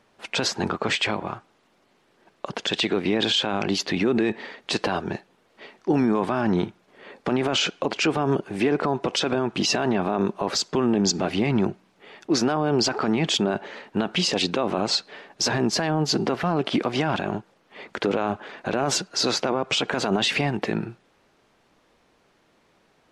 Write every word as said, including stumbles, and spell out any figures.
wczesnego Kościoła. Od trzeciego wiersza listu Judy czytamy: Umiłowani, ponieważ odczuwam wielką potrzebę pisania wam o wspólnym zbawieniu, uznałem za konieczne napisać do was, zachęcając do walki o wiarę, która raz została przekazana świętym.